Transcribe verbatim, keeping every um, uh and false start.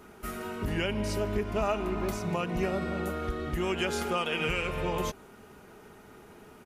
Piensa que tal vez mañana yo ya estaré lejos.